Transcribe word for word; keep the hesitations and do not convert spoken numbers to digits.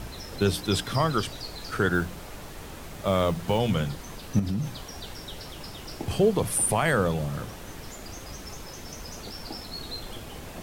this this Congress critter, uh, Bowman, mm-hmm. pulled a fire alarm.